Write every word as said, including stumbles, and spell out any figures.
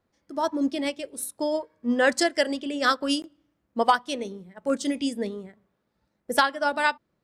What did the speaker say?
तो बहुत मुमकिन है कि उसको नर्चर करने के लिए यहाँ कोई मौके नहीं है, अपॉर्चुनिटीज़ नहीं है। मिसाल के तौर पर आप